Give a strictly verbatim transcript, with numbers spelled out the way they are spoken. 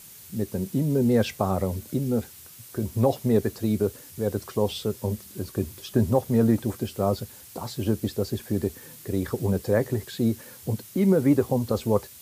mit dem immer mehr Sparen und immer noch mehr Betriebe werden geschlossen und es stehen noch mehr Leute auf der Straße. Das ist etwas, das ist für die Griechen unerträglich gewesen. Und immer wieder kommt das Wort